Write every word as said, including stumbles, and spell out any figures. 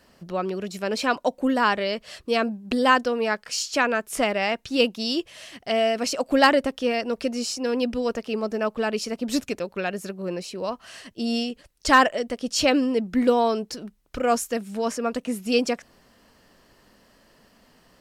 Byłam nieurodziwa, nosiłam okulary, miałam bladą jak ściana cerę, piegi, e, właśnie okulary takie, no kiedyś no, nie było takiej mody na okulary i się takie brzydkie te okulary z reguły nosiło i czar, taki ciemny blond, proste włosy, mam takie zdjęcia,